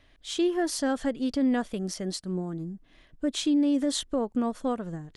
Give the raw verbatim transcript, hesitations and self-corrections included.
She herself had eaten nothing since the morning, but she neither spoke nor thought of that.